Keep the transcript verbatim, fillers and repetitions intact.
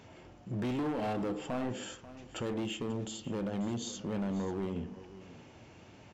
Below are the five traditions that I miss when I'm away.